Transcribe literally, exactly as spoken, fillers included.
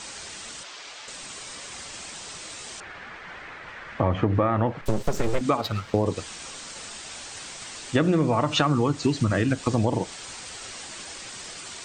اه شوف بقى، انا كنت متصل بيك بقى عشان الحوار ده. يا ابني ما بعرفش اعمل وايت صوص، ما انا قايل لك كذا مره.